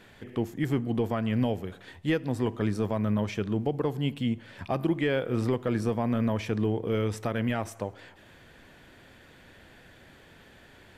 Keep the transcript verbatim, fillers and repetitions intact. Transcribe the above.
i wybudowanie nowych. Jedno zlokalizowane na osiedlu Bobrowniki, a drugie zlokalizowane na osiedlu Stare Miasto.